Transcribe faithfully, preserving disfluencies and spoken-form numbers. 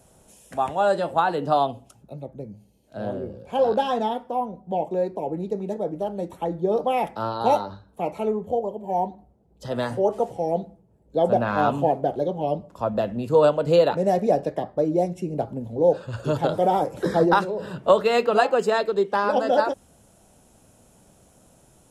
หวังว่าเราจะคว้าเหรียญทองอันดับหนึ่งถ้าเราได้นะต้องบอกเลยต่อไปนี้จะมีนักแบดมินตันในไทยเยอะมากเพราะฝ่ายไทยเราพวกเราก็พร้อมใช่ไหมโค้ชก็พร้อมแล้วแบบคอร์ดแบดอะไรก็พร้อมคอร์ดแบดมีทั่วทั้งประเทศอ่ะไม่แน่พี่อาจจะกลับไปแย่งชิงอันดับหนึ่งของโลกอีกครั้งก็ได้ใครจะรู้โอเคกดไลค์กดแชร์กดติดตามนะครับ